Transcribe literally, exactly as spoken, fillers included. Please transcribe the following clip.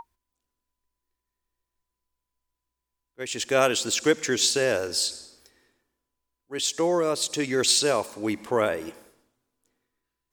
Gracious God, as the Scripture says, restore us to yourself, we pray.